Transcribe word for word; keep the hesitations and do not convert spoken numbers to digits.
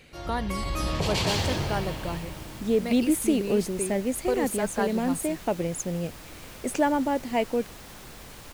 ਵੱਡਾ ਝਟਕਾ ਲੱਗਾ है। ये बीबीसी उर्दू सर्विस है। रादिया सुलेमान से खबरें सुनिए। इस्लामाबाद हाईकोर्ट